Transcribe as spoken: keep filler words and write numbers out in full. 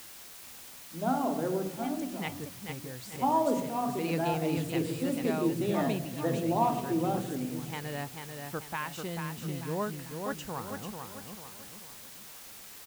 No, there were tons to connect with connectors. Paul is talking video about game in San Francisco, or maybe even lost to us in Canada, Canada for fashion, New York, or Toronto.